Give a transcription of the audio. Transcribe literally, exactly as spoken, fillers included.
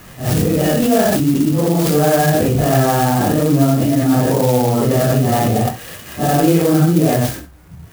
La expectativa y, y cómo se va a dar esta reunión en el marco de la paritaria. Javier, buenos días.